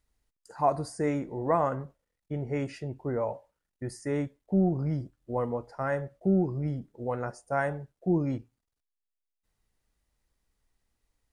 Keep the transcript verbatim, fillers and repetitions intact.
how to say run in Haitian Creole. You say courir one more time, courir one last time, courir.